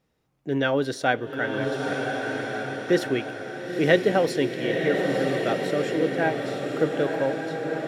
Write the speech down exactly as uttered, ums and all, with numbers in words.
And that was a cybercrime expert. This week, we head to Helsinki and hear from him about social attacks, crypto cults,